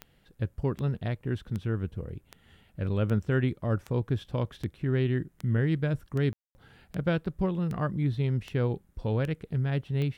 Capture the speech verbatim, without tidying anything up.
at Portland Actors Conservatory. At eleven thirty, Art Focus talks to curator Mary Beth Grable about the Portland Art Museum show Poetic Imagination